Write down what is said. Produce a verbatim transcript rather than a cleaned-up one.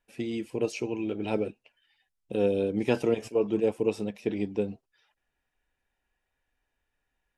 في فرص شغل بالهبل. آه، ميكاترونكس برضو ليها فرص هناك كتير جدا.